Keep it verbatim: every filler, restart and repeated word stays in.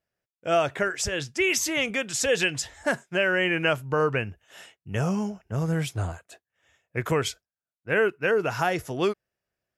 Uh, Kurt says, D C and good decisions. There ain't enough bourbon. No, no, there's not. Of course, they're, they're the highfalutin.